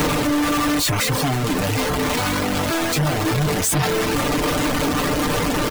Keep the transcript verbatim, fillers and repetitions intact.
小时候以为只要我们比赛